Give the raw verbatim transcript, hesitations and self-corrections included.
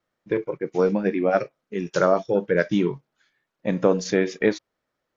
porque podemos derivar el trabajo operativo. Entonces, eso